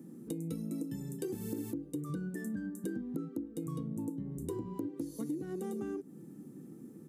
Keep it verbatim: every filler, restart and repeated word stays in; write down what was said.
Wakimama mama